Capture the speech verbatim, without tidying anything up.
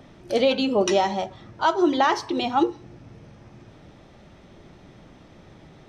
Ready हो गया है। अब हम लास्ट में हम